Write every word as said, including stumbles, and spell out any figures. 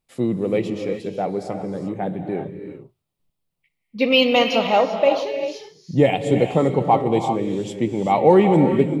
food relationships if that was something that you had to do. Do you mean mental health patients? Yeah, so the clinical population that you were speaking about, or even the